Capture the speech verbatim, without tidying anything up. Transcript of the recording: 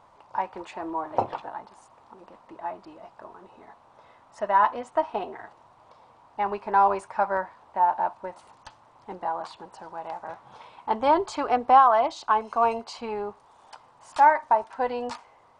I can trim more later, but I just want to get the idea going here. So that is the hanger. And we can always cover that up with embellishments or whatever. And then to embellish, I'm going to start by putting